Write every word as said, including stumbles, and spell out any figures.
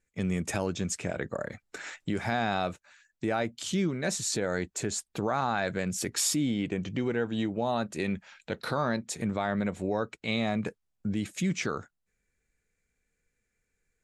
in the intelligence category. You have the I Q necessary to thrive and succeed and to do whatever you want in the current environment of work and the future